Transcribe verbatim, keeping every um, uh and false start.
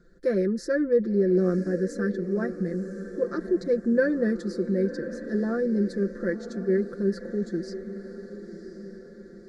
Game, so readily alarmed by the sight of white men, will often take no notice of natives, allowing them to approach to very close quarters.